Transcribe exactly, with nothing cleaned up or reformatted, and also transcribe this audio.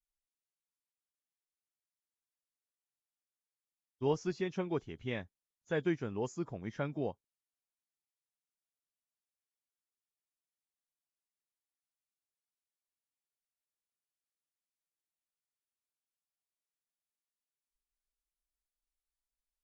螺丝先穿过铁片，再对准螺丝孔位穿过。